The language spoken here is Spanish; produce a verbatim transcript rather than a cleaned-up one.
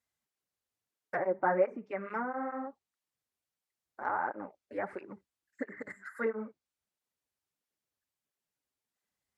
Eh, Pavés y quién más. Ah, no, ya fuimos. Fuimos.